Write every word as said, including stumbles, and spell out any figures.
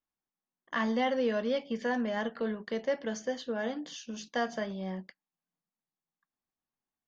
Alderdi horiek izan beharko lukete prozesuaren sustatzaileak.